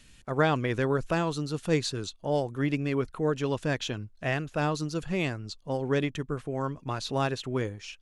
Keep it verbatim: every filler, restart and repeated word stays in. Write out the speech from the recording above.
Around me there were thousands of faces, all greeting me with cordial affection, and thousands of hands, all ready to perform my slightest wish.